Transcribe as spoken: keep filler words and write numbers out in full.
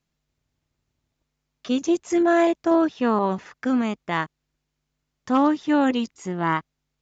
期日前投票を含めた投票率は